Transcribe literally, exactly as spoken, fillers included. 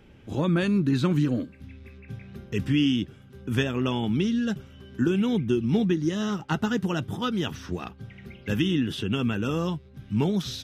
romaine des environs. Et puis, vers l'an mille, le nom de Montbéliard apparaît pour la première fois. La ville se nomme alors Mons